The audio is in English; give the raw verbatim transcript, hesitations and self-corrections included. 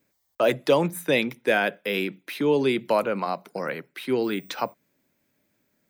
I don't think that a purely bottom-up or a purely top